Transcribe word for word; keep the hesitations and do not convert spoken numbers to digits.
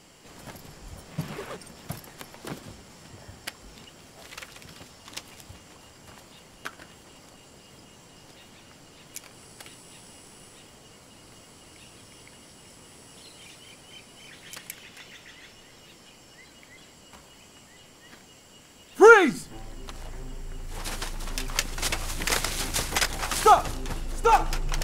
Freeze! Stop! Stop!